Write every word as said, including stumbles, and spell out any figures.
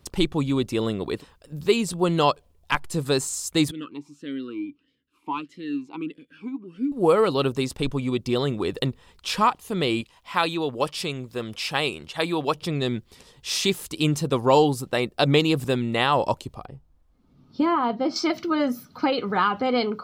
people you were dealing with, these were not activists, these were not necessarily fighters. I mean, who who were a lot of these people you were dealing with? And chart for me how you were watching them change, how you were watching them shift into the roles that they, uh, many of them now occupy. Yeah, the shift was quite rapid and